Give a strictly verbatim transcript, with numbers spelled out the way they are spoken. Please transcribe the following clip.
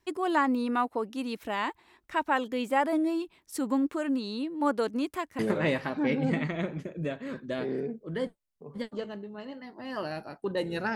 बे गलानि मावख'गिरिफ्रा खाफाल गैजारोङै सुबुंफोरनि मददनि थाखाय ya H P-nya udah udah udah jangan dimainin M L ya, aku udah nyerah